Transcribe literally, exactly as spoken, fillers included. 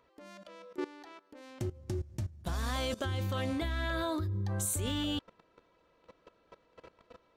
Bye bye for now. See